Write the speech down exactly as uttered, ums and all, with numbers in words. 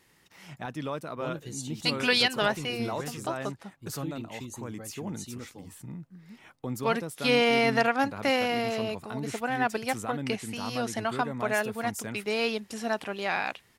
Er hat die Leute aber nicht nur dazu laut zu sein, sondern auch Koalitionen zu schließen. Und so hat das dann eben, de repente como que se ponen a pelear porque sí o se enojan por alguna estupidez y empiezan a trolear.